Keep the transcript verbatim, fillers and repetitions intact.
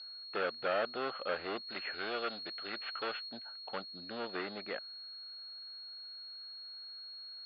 Der dadurch erheblich höheren Betriebskosten konnten nur wenige